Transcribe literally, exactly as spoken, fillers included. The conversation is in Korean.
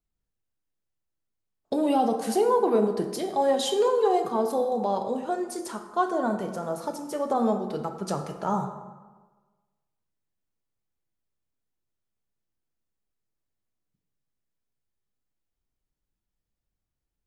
어, 야, 나 그 생각을 왜 못했지? 어, 야, 신혼여행 가서 막, 어, 현지 작가들한테 있잖아. 사진 찍어달라는 것도 나쁘지 않겠다.